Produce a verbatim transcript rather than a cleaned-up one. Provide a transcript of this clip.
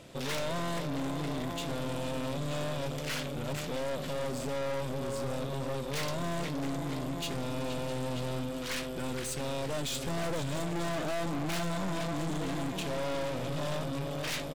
رفع زغزغانی کرد در سرش ترهم و امانی کرد